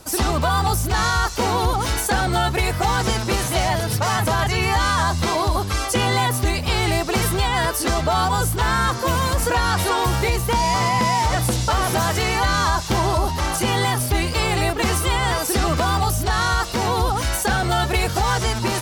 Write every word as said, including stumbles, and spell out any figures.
С любому знаку со мной приходит пиздец по зодиаку. Телец ты или близнец, любому знаку сразу пиздец по зодиаку. Телец ты или близнец, любому знаку со мной приходит пиздец.